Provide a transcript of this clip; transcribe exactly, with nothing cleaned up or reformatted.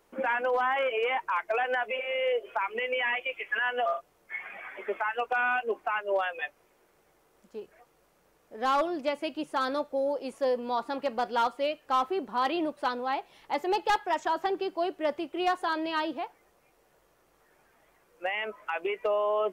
नुकसान हुआ है, ये आकलन अभी सामने नहीं आया कि कितना किसानों का नुकसान हुआ है। मैम जी राहुल, जैसे किसानों को इस मौसम के बदलाव से काफी भारी नुकसान हुआ है, ऐसे में क्या प्रशासन की कोई प्रतिक्रिया सामने आई है? मैम अभी तो